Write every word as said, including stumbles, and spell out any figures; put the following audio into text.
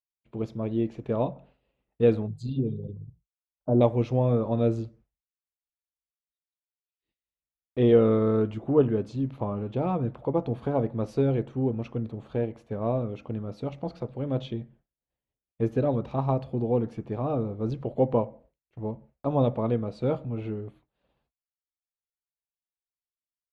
qui pourraient se marier, et cetera. Et elles ont dit, euh, elle l'a rejoint euh, en Asie. Et euh, du coup, elle lui a dit, enfin, elle a dit, ah, mais pourquoi pas ton frère avec ma sœur et tout, moi je connais ton frère, et cetera euh, Je connais ma sœur, je pense que ça pourrait matcher. Et c'était là en mode, haha, trop drôle, et cetera euh, Vas-y, pourquoi pas, tu vois. Elle m'en a parlé, ma sœur, moi je...